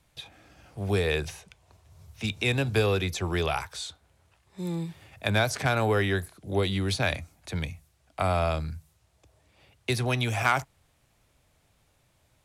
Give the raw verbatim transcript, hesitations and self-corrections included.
with the inability to relax. Hmm. And that's kind of where you're, what you were saying to me, um, is when you have